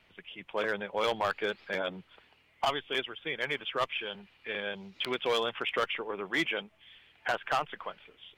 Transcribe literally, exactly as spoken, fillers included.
is a key player in the oil market. And obviously, as we're seeing, any disruption in to its oil infrastructure or the region has consequences.